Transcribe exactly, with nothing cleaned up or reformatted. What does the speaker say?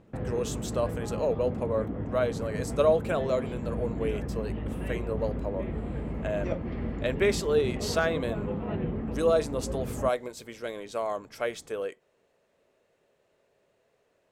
grows some stuff, and he's like, oh, willpower rise, and like it's, they're all kind of learning in their own way to like find their willpower. Um, yep. And basically, Simon, realizing there's still fragments of his ring in his arm, tries to like